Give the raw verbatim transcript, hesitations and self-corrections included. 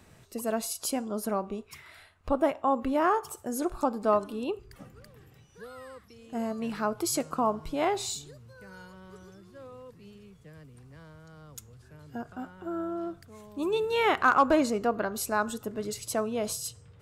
Tutaj zaraz się ciemno zrobi. Podaj obiad, zrób hot dogi. E, Michał, ty się kąpiesz. A, a, a. Nie, nie, nie. A obejrzyj, dobra, myślałam, że ty będziesz chciał jeść.